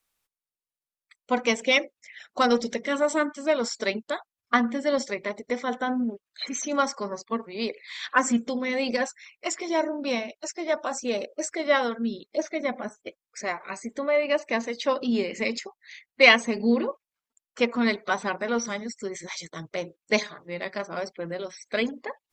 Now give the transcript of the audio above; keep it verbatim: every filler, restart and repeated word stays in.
Porque es que cuando tú te casas antes de los treinta, antes de los treinta a ti te faltan muchísimas cosas por vivir. Así tú me digas, es que ya rumbié, es que ya paseé, es que ya dormí, es que ya pasé. O sea, así tú me digas que has hecho y deshecho, te aseguro que con el pasar de los años tú dices, ay, yo tan pendeja, me hubiera casado después de los treinta